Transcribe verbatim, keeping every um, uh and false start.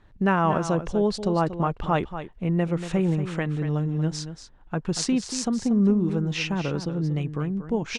Now, as I paused to light my pipe, a never-failing friend in loneliness, I perceived something move in the shadows of a neighboring bush.